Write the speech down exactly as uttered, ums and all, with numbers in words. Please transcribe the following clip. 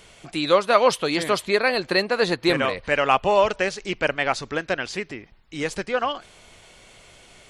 veintidós de agosto y sí. estos cierran el treinta de septiembre. Pero, pero Laporte es hiper mega suplente en el City. Y este tío no.